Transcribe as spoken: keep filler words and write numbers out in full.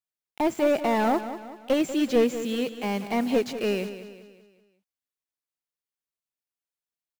S A L, A C J C, and M H A.